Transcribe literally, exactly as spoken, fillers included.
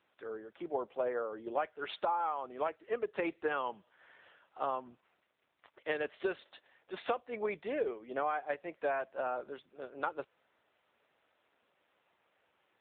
or your keyboard player, or you like their style and you like to imitate them. Um, and it's just just something we do. You know, I, I think that uh, there's not the